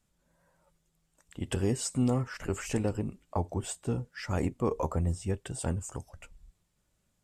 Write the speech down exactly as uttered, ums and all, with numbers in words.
Die Dresdner Schriftstellerin Auguste Scheibe organisierte seine Flucht.